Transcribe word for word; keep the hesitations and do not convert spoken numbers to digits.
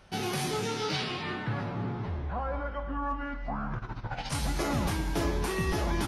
High like a pyramid.